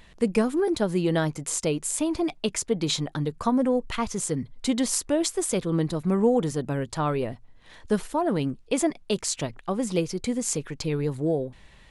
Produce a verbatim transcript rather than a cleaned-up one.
The government of the United States sent an expedition under Commodore Patterson to disperse the settlement of marauders at Barataria. The following is an extract of his letter to the Secretary of War.